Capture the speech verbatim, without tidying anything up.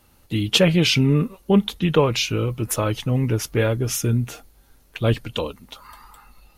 Die tschechischen und die deutsche Bezeichnung des Berges sind gleichbedeutend.